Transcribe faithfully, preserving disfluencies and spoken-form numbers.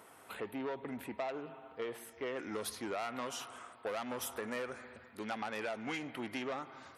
El objetivo principal es que los ciudadanos podamos tener de una manera muy intuitiva